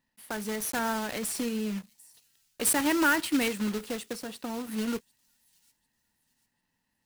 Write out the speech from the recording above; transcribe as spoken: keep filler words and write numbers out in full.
fazer essa, esse, esse arremate mesmo do que as pessoas estão ouvindo.